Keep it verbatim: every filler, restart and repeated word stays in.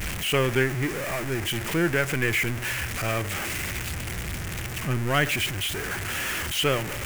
So there, uh, there's a clear definition of unrighteousness there. So